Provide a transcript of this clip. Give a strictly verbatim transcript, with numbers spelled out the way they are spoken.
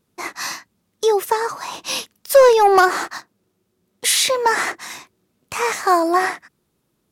有发挥作用吗？是吗？太好了。